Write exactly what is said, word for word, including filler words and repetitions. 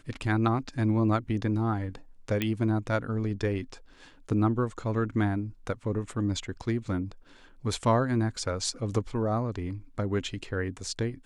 It cannot and will not be denied that even at that early date, the number of colored men that voted for Mister Cleveland was far in excess of the plurality by which he carried the state.